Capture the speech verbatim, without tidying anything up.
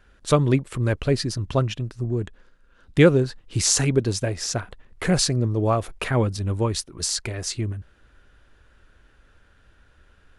Some leaped from their places and plunged into the wood. The others he sabred as they sat, cursing them the while for cowards in a voice that was scarce human.